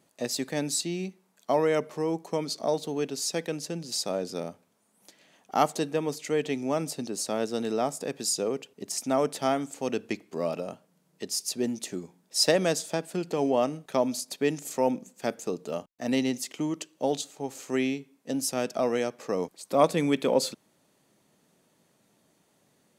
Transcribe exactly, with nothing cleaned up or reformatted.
As you can see, Aurea Pro comes also with a second synthesizer. After demonstrating one synthesizer in the last episode, it's now time for the big brother. It's Twin two. Same as FabFilter one comes Twin from FabFilter, and it includes also for free inside Aurea Pro. Starting with the oscillator.